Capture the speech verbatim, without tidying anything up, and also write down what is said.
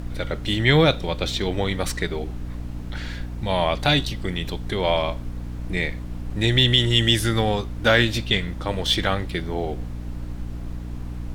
だから微妙やと私思いますけど、まあ大輝くんにとってはね、寝耳に水の大事件かもしらんけど、